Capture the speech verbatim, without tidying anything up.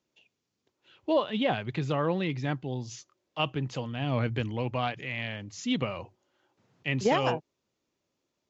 Well, yeah, because our only examples up until now have been Lobot and Sibo. And yeah. so